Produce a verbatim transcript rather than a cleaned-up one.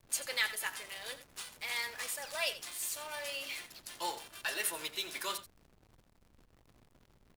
took a nap this afternoon, and I slept late. Sorry. Oh, I left for meeting because